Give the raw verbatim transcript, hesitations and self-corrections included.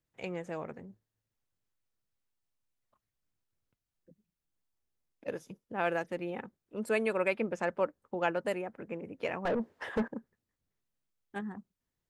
en ese orden. Pero sí, la verdad sería un sueño. Creo que hay que empezar por jugar lotería porque ni siquiera juego. Ajá.